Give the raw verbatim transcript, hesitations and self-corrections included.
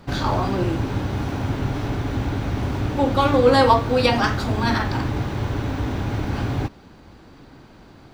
เขาอะมึงกูก็รู้เลยว่ากูยังรักเขามากอะ